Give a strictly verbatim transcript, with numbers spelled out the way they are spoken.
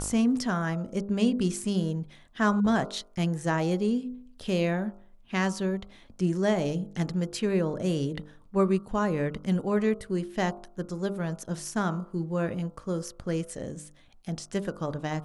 same time, it may be seen how much anxiety, care, hazard, delay, and material aid were required in order to effect the deliverance of some who were in close places and difficult of access.